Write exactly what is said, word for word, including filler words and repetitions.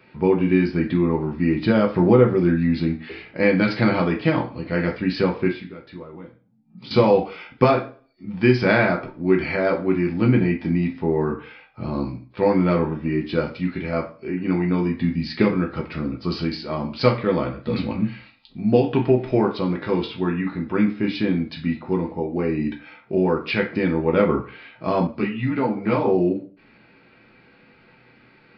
vote it is, they do it over V H F or whatever they're using, and that's kind of how they count. Like, I got three sailfish, you got two, I win. So, but this app would have would eliminate the need for um, throwing it out over V H F. You could have, you know, we know they do these Governor Cup tournaments. Let's say um, South Carolina does mm-hmm. one. Multiple ports on the coast where you can bring fish in to be quote unquote weighed or checked in or whatever, um, but you don't know